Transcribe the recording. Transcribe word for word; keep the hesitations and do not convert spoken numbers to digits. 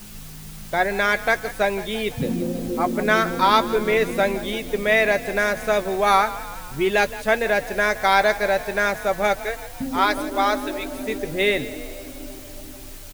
कर्नाटक संगीत अपना आप में संगीतमय रचना सब वा विलक्षण रचनाकारक रचना सभक आसपास विकसित भेल।